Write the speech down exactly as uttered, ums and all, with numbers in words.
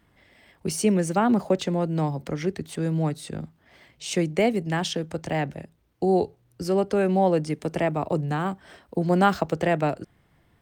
Усі ми з вами хочемо одного – прожити цю емоцію, що йде від нашої потреби. У золотої молоді потреба одна, у монаха потреба